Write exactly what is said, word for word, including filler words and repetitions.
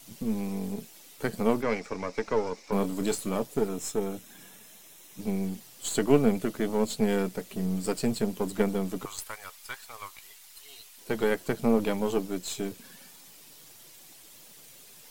technologią, informatyką od ponad dwudziestu lat z szczególnym tylko i wyłącznie takim zacięciem pod względem wykorzystania technologii i tego, jak technologia może być